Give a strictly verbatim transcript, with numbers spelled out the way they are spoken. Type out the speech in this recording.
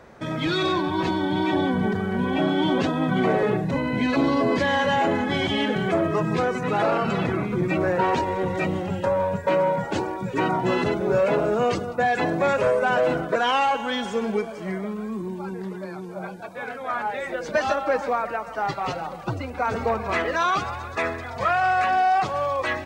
You, you that I need the first time we met. It was love at first sight that I reasoned with you. Special request for our Black Star Baller. I think I'll go on, man, you know? Whoa!